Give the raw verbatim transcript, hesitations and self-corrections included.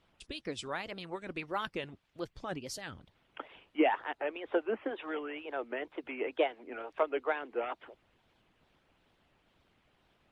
speakers, right? I mean, we're going to be rocking with plenty of sound. Yeah, I mean, so this is really, you know, meant to be, again, you know, from the ground up.